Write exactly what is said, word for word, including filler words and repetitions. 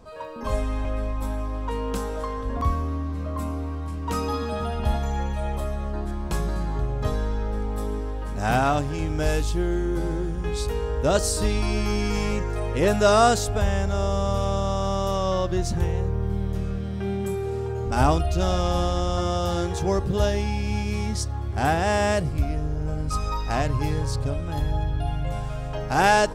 Now he measures the sea in the span of his hand. Mountains were placed at his, at his command. At